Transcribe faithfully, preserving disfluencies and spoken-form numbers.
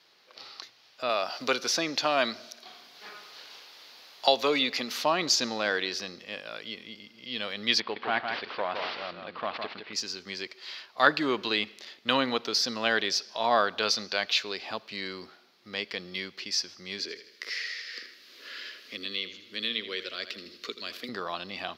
Uh, but at the same time, although you can find similarities in, uh, you, you know, in musical practice across, um, across different pieces of music, arguably, knowing what those similarities are doesn't actually help you make a new piece of music in any, in any way that I can put my finger on anyhow.